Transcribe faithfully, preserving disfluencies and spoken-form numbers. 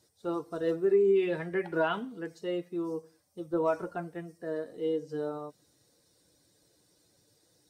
So for every one hundred gram, let's say if you if the water content uh, is uh,